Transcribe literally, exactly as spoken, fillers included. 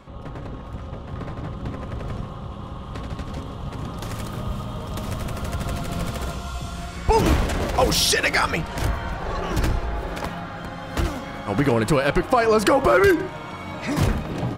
Boom! Oh shit, it got me! Oh, we going into an epic fight. Let's go, baby!